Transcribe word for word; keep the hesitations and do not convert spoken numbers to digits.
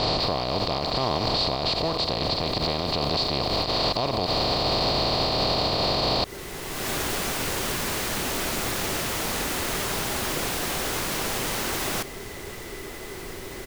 cryo.com slash FortState to take advantage of this deal. Audible.